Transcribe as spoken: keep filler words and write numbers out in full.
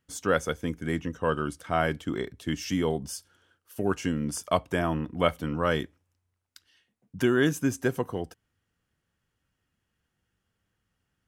stress, I think, that Agent Carter is tied to to S H I E L D's fortunes up, down, left, and right. There is this difficulty.